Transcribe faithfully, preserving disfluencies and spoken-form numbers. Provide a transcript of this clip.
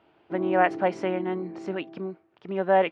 the new Let's Play soon and see what you can give me your verdict